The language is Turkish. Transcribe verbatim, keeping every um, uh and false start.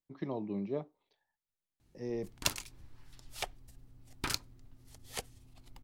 mümkün olduğunca e,